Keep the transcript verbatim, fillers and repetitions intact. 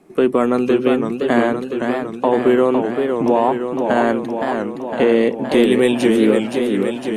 Viburnal living and Oberon walk and a daily mail review.